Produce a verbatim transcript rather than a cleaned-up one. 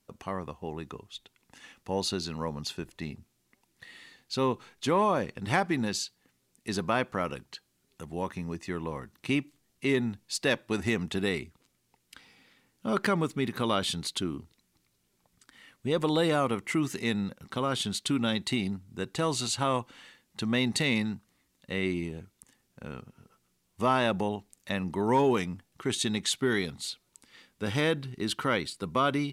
the power of the Holy Ghost. Paul says in Romans fifteen. So joy and happiness is a byproduct of walking with your Lord. Keep in step with him today. Oh, come with me to Colossians two. We have a layout of truth in Colossians two nineteen that tells us how to maintain a uh, viable and growing Christian experience. The head is Christ. The body